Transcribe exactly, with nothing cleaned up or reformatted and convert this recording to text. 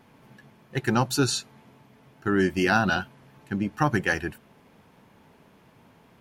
Echinopsis peruviana can be propagated.